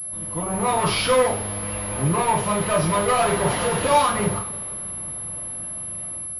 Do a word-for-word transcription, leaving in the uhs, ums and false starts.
Con un nuovo show, un nuovo fantasmagorico fotonico.